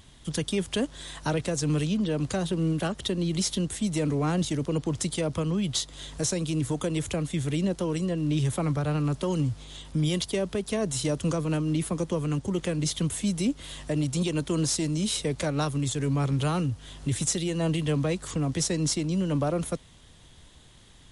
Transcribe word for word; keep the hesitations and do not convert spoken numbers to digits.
Totakevitra araka mirindra mikasy mirakitra ny lisitry ny mpifidy androany ireo mpanao politika mpanohitra saingy nivoaka ny efitrano fivoriana taoriana ny fanambarana nataony miendrika paikady atongavana amin'ny fankatoavana ankolaka ny lisitry mpifidy ny dinga nataon'ny seni ka laviny izy ireo marindrano ny fitsiriana indrindra mbaiko nampiasain'ny seni no nambarany fa